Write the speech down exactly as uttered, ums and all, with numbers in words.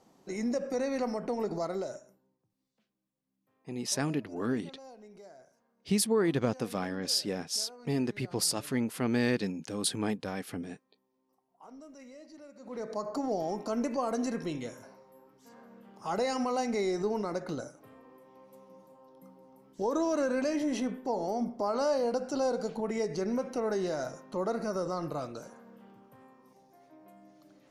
இந்த பிறவில மட்டும் உங்களுக்கு வரல. And he sounded worried. He's worried about the virus, yes, and the people suffering from it and those who might die from it. அந்தந்த ஏஜ்ல இருக்கக்கூடிய பக்குவம் கண்டிப்பா அடைஞ்சிருப்பீங்க. அடையாமலாம் இங்க எதுவும் நடக்கல. ஒரு ஒரு ரிலேஷன்ஷிப்பும் பல இடத்துல இருக்கக்கூடிய ஜென்மத்தோடைய தொடர்கதை தான்றாங்க.